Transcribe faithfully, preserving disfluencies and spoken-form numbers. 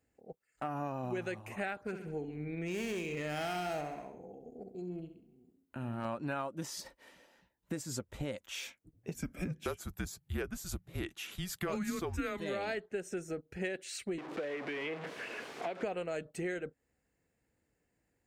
oh. with a capital meow. Oh, no, this this is a pitch. It's a pitch. That's what this, yeah, this is a pitch. He's got oh, you're some... damn thing. right this is a pitch, sweet baby. I've got an idea to